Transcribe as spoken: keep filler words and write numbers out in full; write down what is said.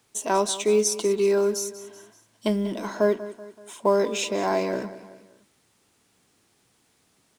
Elstree Studios in Hertfordshire.